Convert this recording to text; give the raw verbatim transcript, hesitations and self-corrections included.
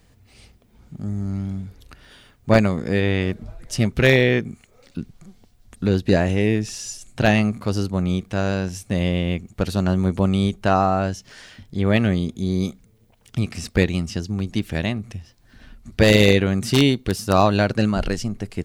Mm, bueno, eh, siempre los viajes traen cosas bonitas, de personas muy bonitas y bueno, y, y- y experiencias muy diferentes. Pero en sí, pues te voy a hablar del más reciente que